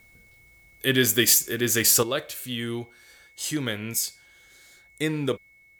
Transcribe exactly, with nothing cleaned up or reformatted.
it is the it is a select few humans in the